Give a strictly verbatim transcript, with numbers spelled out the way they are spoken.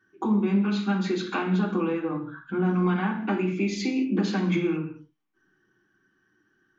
Convent dels franciscans a Toledo, en l'anomenat edifici de Sant Gil.